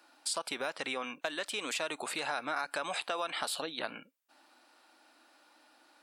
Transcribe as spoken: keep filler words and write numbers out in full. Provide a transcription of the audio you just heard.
باتريون التي نشارك فيها معك محتوى حصريا.